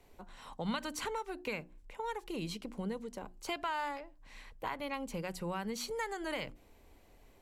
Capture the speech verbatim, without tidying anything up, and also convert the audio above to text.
엄마도 참아볼게. 평화롭게 이 시기 보내보자. 제발. 딸이랑 제가 좋아하는 신나는 노래